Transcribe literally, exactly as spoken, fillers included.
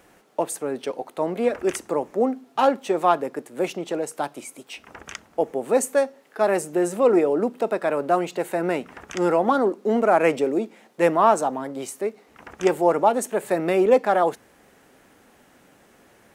optsprezece octombrie, îți propun altceva decât veșnicele statistici. O poveste care îți dezvăluie o luptă pe care o dau niște femei. În romanul Umbra Regelui, de Maaza Maghiste, e vorba despre femeile care au